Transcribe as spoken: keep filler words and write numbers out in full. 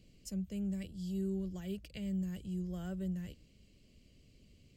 something that you like and that you love and that